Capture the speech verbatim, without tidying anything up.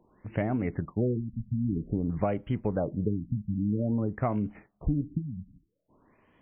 family. It's a great opportunity to invite people that you don't normally come to.